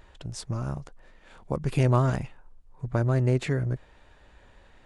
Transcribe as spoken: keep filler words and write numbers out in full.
and smiled. What became I, who by my nature am